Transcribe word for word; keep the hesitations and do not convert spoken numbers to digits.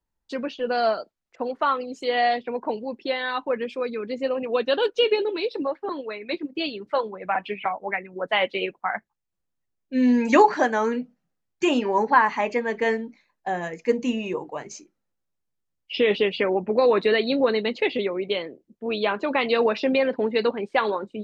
时不时的重放一些什么恐怖片啊，或者说有这些东西，我觉得这边都没什么氛围，没什么电影氛围吧，至少我感觉我在这一块儿。嗯，有可能电影文化还真的跟呃跟地域有关系。是是是，我不过我觉得英国那边确实有一点不一样，就感觉我身边的同学都很向往去